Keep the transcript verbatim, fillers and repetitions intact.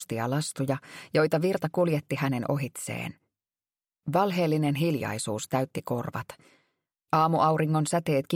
lastuja, joita virta kuljetti hänen ohitseen. Valheellinen hiljaisuus täytti korvat. Aamuauringon säteet